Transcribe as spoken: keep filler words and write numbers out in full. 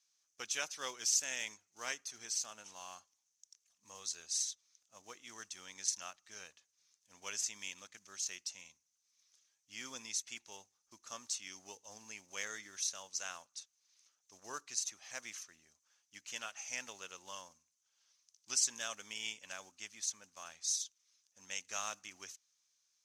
But Jethro is saying right to his son-in-law, Moses, uh, what you are doing is not good. And what does he mean? Look at verse eighteen. You and these people who come to you will only wear yourselves out. The work is too heavy for you. You cannot handle it alone. Listen now to me, and I will give you some advice, and may God be with you.